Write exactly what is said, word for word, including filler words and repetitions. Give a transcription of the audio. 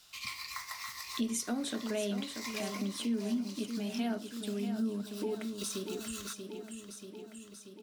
It is also claimed that in chewing it may help to remove food residues.